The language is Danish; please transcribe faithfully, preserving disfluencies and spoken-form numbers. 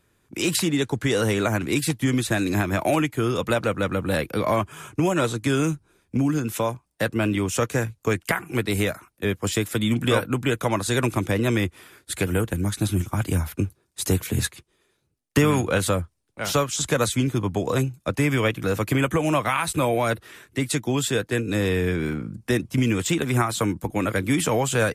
vil ikke se de der kuperede haler, han vil ikke se dyrmishandlinger, han vil have ordentligt kød og bla bla bla bla bla. Og nu har han også givet muligheden for, at man jo så kan gå i gang med det her øh, projekt, fordi nu, bliver, nu bliver, kommer der sikkert nogle kampagner med, skal du lave Danmarks nationalret i aften? Stegt flæsk. Det er jo mm. altså, ja. så, så skal der svinekød på bordet, ikke? Og det er vi jo rigtig glade for. Camilla Plum, hun er rasende over, at det ikke tilgodeser den, øh, den, de minoriteter, vi har, som på grund af religiøse årsager